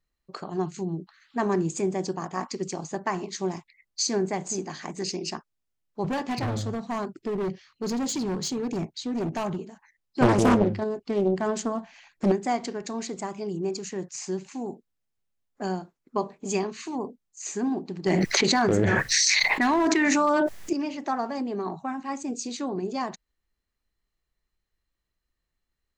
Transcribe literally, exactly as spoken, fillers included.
渴望的父母，那么你现在就把他这个角色扮演出来，适用在自己的孩子身上。我不知道他这样说的嗯，话对不对，我觉得是有是有点是有点道理的。就好像你对对对，刚对你刚刚说，可能在这个中式家庭里面，就是慈父，呃，不，严父慈母，对不对？是这样子的。对，然后就是说，因为是到了外面嘛，我忽然发现，其实我们亚洲